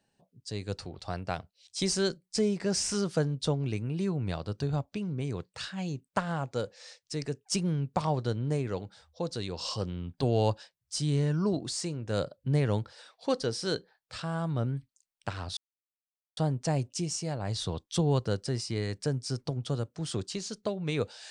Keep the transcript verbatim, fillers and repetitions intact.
这个土团党。其实这个四分钟零六秒的对话并没有太大的这个劲爆的内容，或者有很多揭露性的内容，或者是他们打算在接下来所做的这些政治动作的部署，其实都没有